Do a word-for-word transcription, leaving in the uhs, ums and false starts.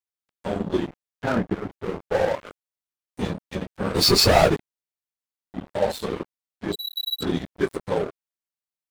only kind of go so far in, in current society. You also feel pretty difficult